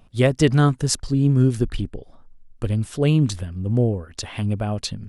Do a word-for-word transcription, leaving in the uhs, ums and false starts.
Yet did not this plea move the people, but inflamed them the more to hang about him.